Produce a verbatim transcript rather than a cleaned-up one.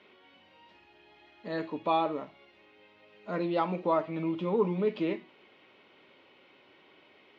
Ecco, parla. Arriviamo qua nell'ultimo volume che